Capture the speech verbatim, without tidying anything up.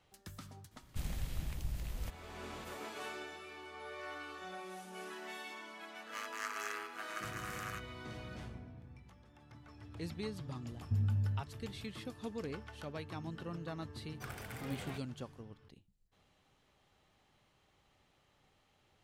SBS Bangla আজকের শীর্ষ খবরে সবাইকে আমন্ত্রণ জানাচ্ছি আমি সুজন চক্রবর্তী।